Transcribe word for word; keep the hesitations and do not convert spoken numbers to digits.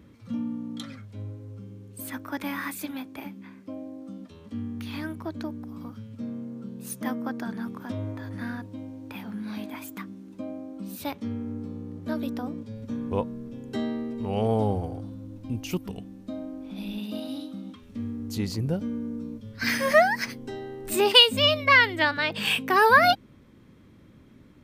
そこで初めて喧嘩とかしたことなかったなって思い出した。せ、のびと？あ、ああ、ちょっと。えー、縮んだ？縮んだんじゃない。かわいい。